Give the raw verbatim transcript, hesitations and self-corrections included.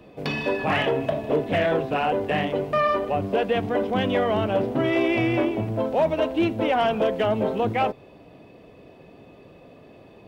Clang, who cares a dang? What's the difference when you're on a spree? Over the teeth, behind the gums, look out.